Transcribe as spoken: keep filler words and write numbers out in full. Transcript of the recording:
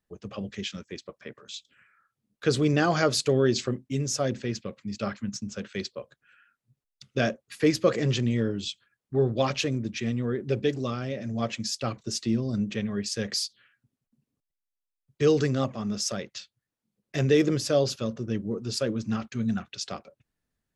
with the publication of the Facebook papers. Because we now have stories from inside Facebook, from these documents inside Facebook, that Facebook engineers were watching the January, the big lie and watching Stop the Steal and January sixth building up on the site. And they themselves felt that they were, the site was not doing enough to stop it.